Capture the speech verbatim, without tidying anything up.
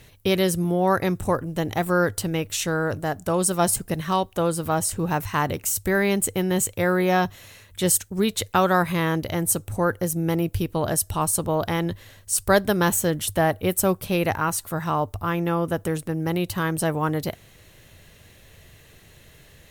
It is more important than ever to make sure that those of us who can help, those of us who have had experience in this area, just reach out our hand and support as many people as possible and spread the message that it's okay to ask for help. I know that there's been many times I've wanted to